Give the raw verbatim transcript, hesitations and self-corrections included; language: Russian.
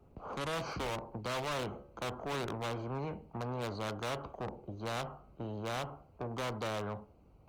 Хорошо, давай какой возьми мне загадку, я и я угадаю.